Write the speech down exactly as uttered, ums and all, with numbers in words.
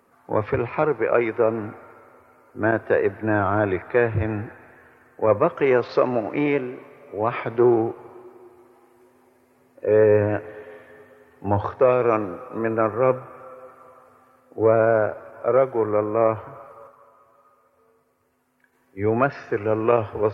وفي الحرب أيضا مات ابن عالي الكاهن، وبقي صموئيل وحده مختارا من الرب ورجل الله يمثل الله